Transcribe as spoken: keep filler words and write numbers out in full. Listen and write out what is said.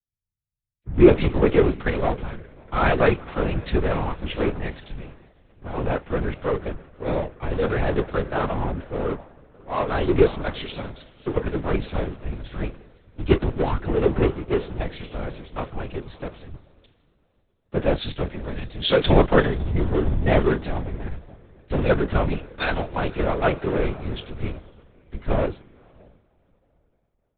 We have people that get with pretty well time. I like putting to that office right next to me. Now that printer's broken. Well, I never had to print that on for, well, now you get some exercise. So look at the bright side of things, right? You get to walk a little bit, you get some exercise. There's nothing like getting steps in. But that's just stuff you run into. So I told a partner, you would never tell me that. You'll never tell me, I don't like it, I like the way it used to be. Because